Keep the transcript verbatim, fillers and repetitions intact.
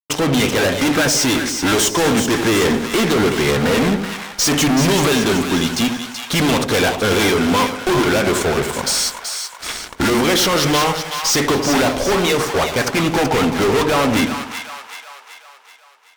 montre bien qu'elle a dépassé le score du P P M et de l'E P M M, c'est une nouvelle donne politique qui montre qu'elle a un rayonnement au-delà de Fort-de-France. Le vrai changement, c'est que pour la première fois, Catherine Conconne peut regarder